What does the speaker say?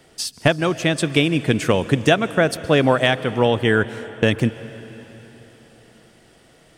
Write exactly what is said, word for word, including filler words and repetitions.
have no chance of gaining control? Could Democrats play a more active role here than... Con-